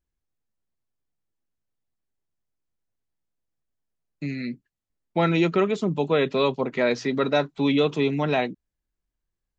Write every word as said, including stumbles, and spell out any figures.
Mm, Bueno, yo creo que es un poco de todo, porque a decir verdad, tú y yo tuvimos la